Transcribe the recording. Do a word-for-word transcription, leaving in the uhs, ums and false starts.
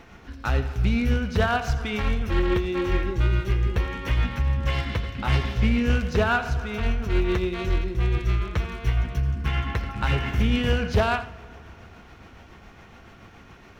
I feel just spirit. I feel just spirit. I feel just